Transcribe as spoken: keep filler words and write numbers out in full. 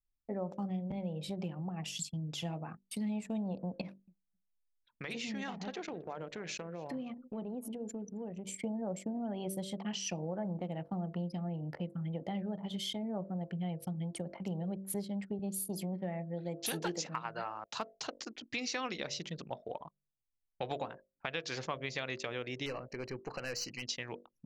这种放在那里是两码事情，你知道吧？就等于说你你没熏啊，它就是五花肉，就是生肉啊。对呀，我的意思就是说，如果是熏肉，熏肉的意思是它熟了，你再给它放到冰箱里，你可以放很久。但是如果它是生肉，放在冰箱里放很久，它里面会滋生出一些细菌，虽然是在真的假的？它它这冰箱里啊，细菌怎么活？我不管，反正只是放冰箱里，脚就离地了，这个就不可能有细菌侵入。